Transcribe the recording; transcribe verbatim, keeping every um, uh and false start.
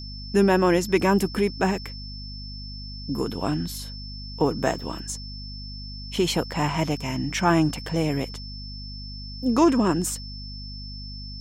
The memories began to creep back. Good ones or bad ones? She shook her head again, trying to clear it. Good ones.